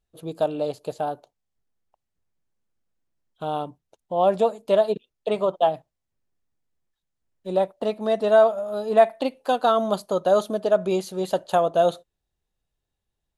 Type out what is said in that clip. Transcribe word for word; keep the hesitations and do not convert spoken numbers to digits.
कुछ भी कर ले इसके साथ। हाँ। और जो तेरा इलेक्ट्रिक होता है, इलेक्ट्रिक में तेरा, इलेक्ट्रिक का काम मस्त होता है, उसमें तेरा बेस वेस अच्छा होता है उस